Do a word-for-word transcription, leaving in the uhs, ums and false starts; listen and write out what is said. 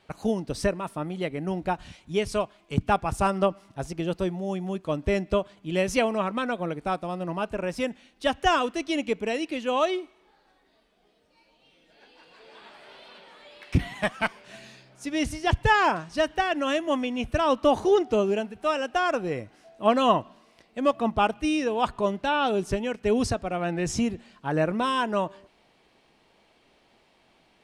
juntos, ser más familia que nunca, y eso está pasando, así que yo estoy muy, muy contento. Y le decía a unos hermanos con los que estaba tomando unos mates recién, ya está, ¿usted quiere que predique yo hoy? Si me dice, ya está, ya está, nos hemos ministrado todos juntos durante toda la tarde, ¿o no? Hemos compartido, vos has contado, el Señor te usa para bendecir al hermano.